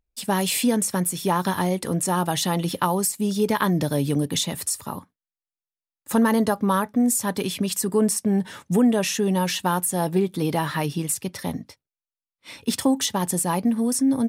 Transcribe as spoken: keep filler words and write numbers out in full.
war ich vierundzwanzig Jahre alt und sah wahrscheinlich aus wie jede andere junge Geschäftsfrau. Von meinen Doc Martens hatte ich mich zugunsten wunderschöner schwarzer Wildleder-High Heels getrennt. Ich trug schwarze Seidenhosen und